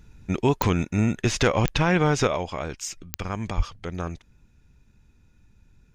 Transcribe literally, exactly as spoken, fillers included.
In Urkunden ist der Ort teilweise auch als Brambach benannt.